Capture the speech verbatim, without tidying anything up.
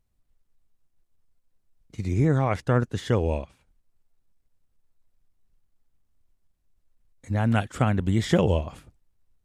Did you hear how I started the show off? And I'm not trying to be a show-off.